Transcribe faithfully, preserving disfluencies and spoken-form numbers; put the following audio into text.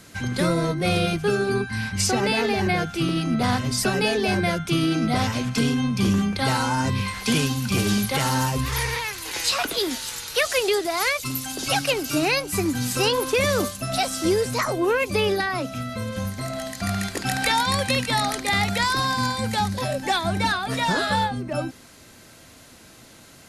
Dormez-vous, sonnez les matinales, sonnez les matinales, ding ding dong, ding ding dong. Chucky, you can do that. You can dance and sing too. Just use that word they like. No, no, no, no, no, no, no, no, no.